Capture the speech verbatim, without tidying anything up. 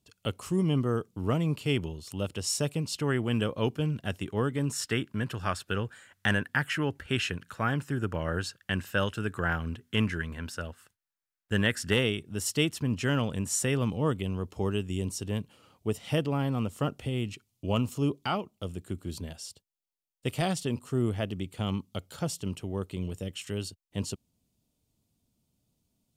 A crew member running cables left a second-story window open at the Oregon State Mental Hospital, and an actual patient climbed through the bars and fell to the ground, injuring himself. The next day, the Statesman Journal in Salem, Oregon, reported the incident with headline on the front page, "One flew out of the cuckoo's nest." The cast and crew had to become accustomed to working with extras and support.